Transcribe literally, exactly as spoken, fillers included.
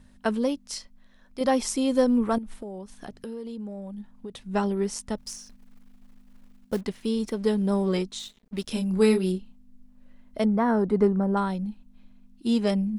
Of late did I see them run forth at early morn with valorous steps, but the feet of their knowledge became weary, and now do they malign even